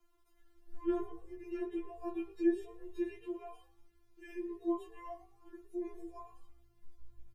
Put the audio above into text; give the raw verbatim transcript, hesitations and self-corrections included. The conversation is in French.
Nous avons immédiatement adopté sur nos territoires et nous continuerons à le promouvoir.